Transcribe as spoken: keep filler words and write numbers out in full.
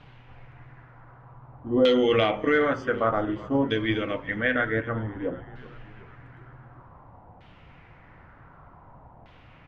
Luego la prueba se paralizó debido a la Primera Guerra Mundial.